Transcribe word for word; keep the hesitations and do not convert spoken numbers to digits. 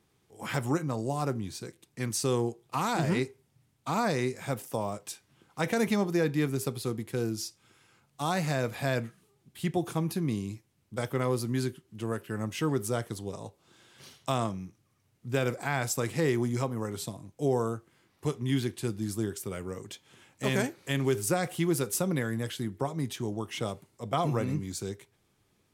have written a lot of music. And so I, mm-hmm. I have thought, I kind of came up with the idea of this episode because I have had people come to me back when I was a music director, and I'm sure with Zach as well, um, that have asked like, hey, will you help me write a song or put music to these lyrics that I wrote? And, okay. and with Zach, he was at seminary and actually brought me to a workshop about mm-hmm. writing music.